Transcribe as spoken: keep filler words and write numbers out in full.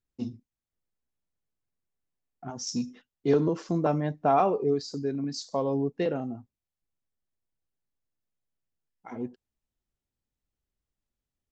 Sim. Assim, eu no fundamental, eu estudei numa escola luterana. Aí,